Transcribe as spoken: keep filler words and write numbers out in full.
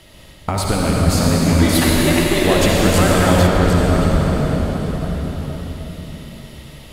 I spent like my Sunday mornings watching prison, watching prison.